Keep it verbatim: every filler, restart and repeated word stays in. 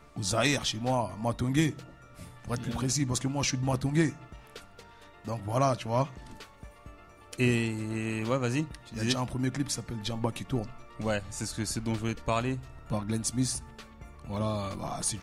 au Zaïre, chez moi, à Matongué, pour être plus précis, parce que moi je suis de Matongué. Donc voilà, tu vois. Et ouais, vas-y. Il y a déjà un premier clip qui s'appelle Djamba qui tourne. Ouais, c'est ce que c'est dont je voulais te parler. Par Glenn Smith. Voilà, bah, c'est